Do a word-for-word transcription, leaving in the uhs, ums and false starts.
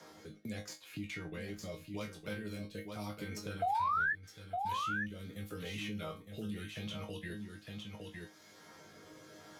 the next future wave of what's better than TikTok instead of having instead of machine gun information of hold your attention, hold your your attention, hold your